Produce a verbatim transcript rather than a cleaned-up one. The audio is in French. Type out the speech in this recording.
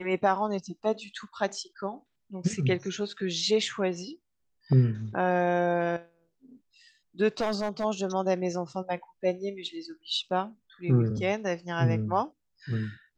mes parents n'étaient pas du tout pratiquants, donc c'est quelque chose que j'ai choisi. Mmh. Euh, de temps en temps, je demande à mes enfants de m'accompagner, mais je les oblige pas tous les mmh. week-ends à venir avec mmh. moi. Mmh.